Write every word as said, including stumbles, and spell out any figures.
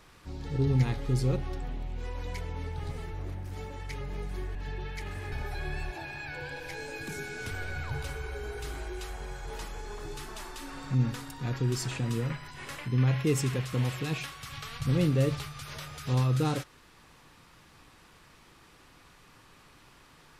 rúnák között. Hm, lehet, hogy vissza sem jön. De már készítettem a flash. Na mindegy. A Dark